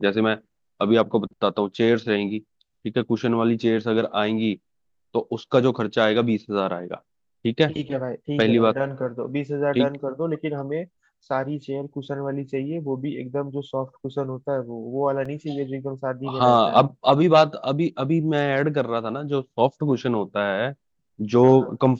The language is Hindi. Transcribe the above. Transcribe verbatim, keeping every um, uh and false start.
जैसे मैं अभी आपको बताता हूँ, चेयर्स रहेंगी, ठीक है, कुशन वाली चेयर्स अगर आएंगी तो उसका जो खर्चा आएगा बीस हजार आएगा। ठीक है, ठीक है भाई, ठीक है पहली भाई, बात। डन कर दो, बीस हजार डन ठीक, कर दो, लेकिन हमें सारी चेयर कुशन वाली चाहिए, वो भी एकदम जो सॉफ्ट कुशन होता है, वो वो वाला नहीं चाहिए जो एकदम शादी में हाँ, रहता है। अब अभी बात, अभी अभी मैं ऐड कर रहा था ना, जो सॉफ्ट कुशन होता है, जो हाँ हाँ। कम